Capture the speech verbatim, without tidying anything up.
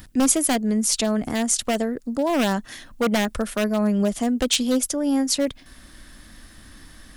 Missus Edmonstone asked whether Laura would not prefer going with him, but she hastily answered,